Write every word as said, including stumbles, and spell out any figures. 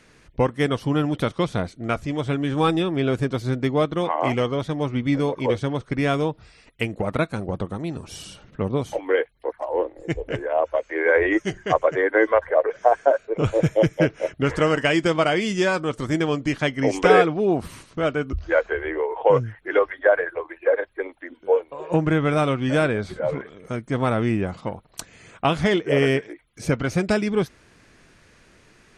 Porque nos unen muchas cosas. Nacimos el mismo año, mil novecientos sesenta y cuatro, ah, y los dos hemos vivido y nos hemos criado en Cuatraca, en Cuatro Caminos, los dos. Hombre, por favor, entonces ya a partir de ahí, a partir de ahí no hay más que hablar. Nuestro mercadito de maravillas, nuestro cine Montija y Cristal, uff, fíjate. Ya te digo, joder, y los billares, los billares tienen ping-pong. Hombre, es verdad, los billares. Qué maravilla, jo. Ángel, eh, sí. Se presenta el libro...